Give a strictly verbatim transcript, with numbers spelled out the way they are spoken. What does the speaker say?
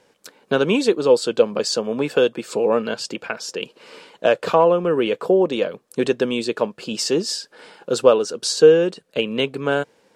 Now, the music was also done by someone we've heard before on Nasty Pasty, uh, Carlo Maria Cordio, who did the music on Pieces, as well as Absurd, Enigma,